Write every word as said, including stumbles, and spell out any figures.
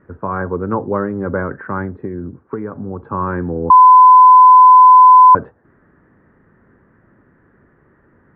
to five, or they're not worrying about trying to free up more time or